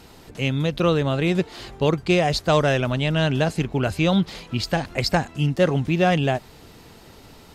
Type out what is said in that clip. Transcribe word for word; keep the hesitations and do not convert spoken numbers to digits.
en Metro de Madrid, porque a esta hora de la mañana la circulación está, está interrumpida en la